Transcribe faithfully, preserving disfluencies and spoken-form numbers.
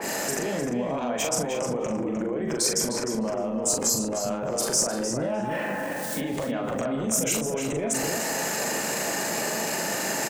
Состояние, думаю, ага, сейчас мы еще об этом будем говорить. То есть я смотрю на, ну, собственно, на расписание дня, и понятно. Там единственное, что было интересно,